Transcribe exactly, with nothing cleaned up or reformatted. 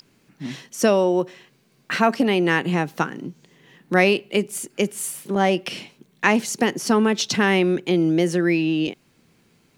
Mm-hmm. So how can I not have fun? Right? It's it's like I've spent so much time in misery